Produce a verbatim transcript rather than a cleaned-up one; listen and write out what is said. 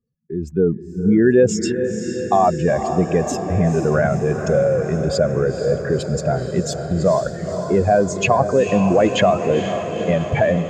is the weirdest object that gets handed around at, uh, in December at, at Christmas time. It's bizarre. It has chocolate and white chocolate and, and